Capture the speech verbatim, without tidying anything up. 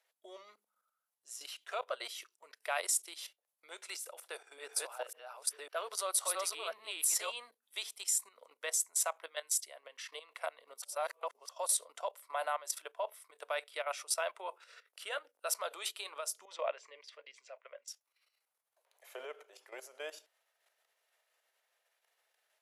um sich körperlich und geistig möglichst auf der Höhe zu halten. Darüber soll es heute gehen. Die zehn wichtigsten und besten Supplements, die ein Mensch nehmen kann in unserem Sarglauf, Hoss und Topf. Mein Name ist Philipp Hopf, mit dabei Chiara Schuseinpur. Kian, lass mal durchgehen, was du so alles nimmst von diesen Supplements. Philipp, ich grüße dich.